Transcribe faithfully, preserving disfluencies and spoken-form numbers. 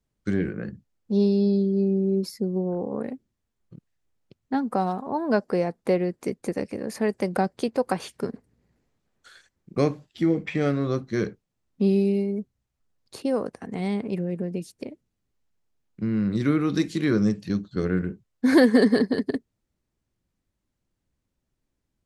作れるね。えー、すごい。なんか音楽やってるって言ってたけど、それって楽器とか弾くん？楽器はピアノだけ。えー、器用だね。いろいろできて。うん、いろいろできるよねってよく言われる。